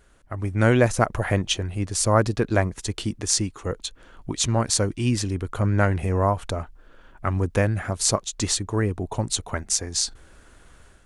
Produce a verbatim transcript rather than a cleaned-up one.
and with no less apprehension he decided at length to keep the secret, which might so easily become known hereafter, and would then have such disagreeable consequences.